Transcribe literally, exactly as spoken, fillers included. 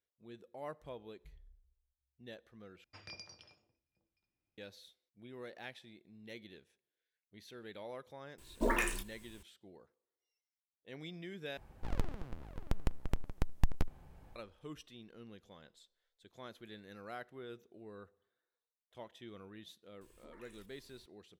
with our public Net Promoter Score. Yes, we were actually negative. We surveyed all our clients and we had a negative score. And we knew that a lot of hosting only clients. So clients we didn't interact with or talk to on a, re- uh, a regular basis or support.